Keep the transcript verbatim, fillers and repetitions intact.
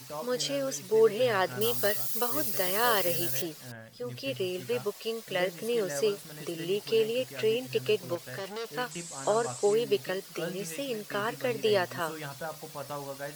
मुझे उस बूढ़े आदमी पर बहुत दया आ रही थी क्योंकि रेलवे बुकिंग क्लर्क ने उसे दिल्ली के लिए ट्रेन टिकट बुक करने का और कोई विकल्प देने से इनकार कर दिया था।